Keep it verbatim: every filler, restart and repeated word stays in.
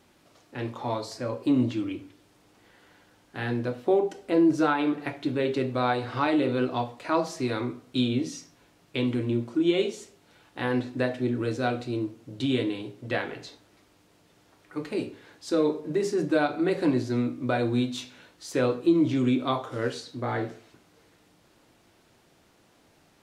and cause cell injury. And the fourth enzyme activated by high level of calcium is endonuclease, and that will result in D N A damage. Okay, so this is the mechanism by which cell injury occurs by